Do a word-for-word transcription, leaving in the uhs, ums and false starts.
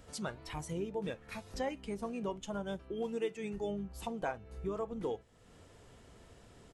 하지만 자세히 보면 각자의 개성이 넘쳐나는 오늘의 주인공 성단, 여러분도